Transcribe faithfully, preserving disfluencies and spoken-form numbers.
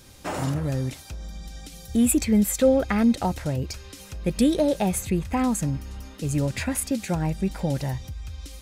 on the road. Easy to install and operate, the D A S three thousand is your trusted drive recorder.